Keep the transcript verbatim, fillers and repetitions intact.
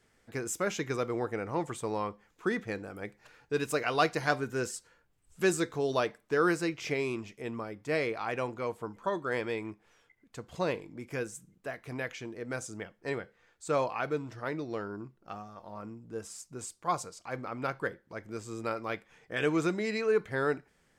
especially because I've been working at home for so long pre-pandemic, that it's like I like to have this physical, like there is a change in my day. I don't go from programming to playing because that connection, it messes me up. Anyway, so I've been trying to learn uh, on this this process. I'm, I'm not great. Like this is not like, and it was immediately apparent